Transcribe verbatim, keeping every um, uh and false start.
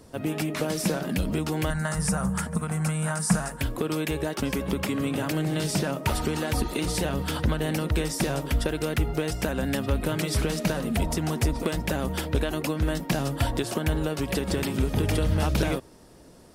A biggie buzzer, no big woman nice out. No go leave me outside. Go the way they got me, fit to give me, I'm in this shout. Australia to Asia, mother no guess out. Try to got the best style, I never got me stressed out. The meeting will take went out, but I don't go mental. Just wanna love you, judge, you to jump me out.